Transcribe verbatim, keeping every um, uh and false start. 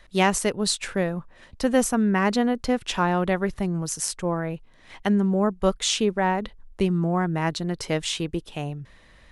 Yes, it was true. To this imaginative child, everything was a story, and the more books she read, the more imaginative she became.